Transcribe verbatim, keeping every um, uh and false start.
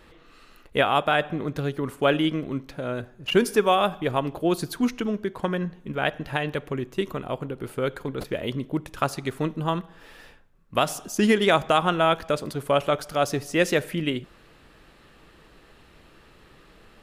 erarbeiten und der Region vorlegen. Und äh, das Schönste war, wir haben große Zustimmung bekommen in weiten Teilen der Politik und auch in der Bevölkerung, dass wir eigentlich eine gute Trasse gefunden haben. Was sicherlich auch daran lag, dass unsere Vorschlagstrasse sehr, sehr viele